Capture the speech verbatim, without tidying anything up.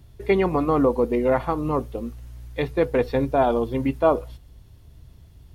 En un pequeño monólogo de Graham Norton, este presenta a dos invitados.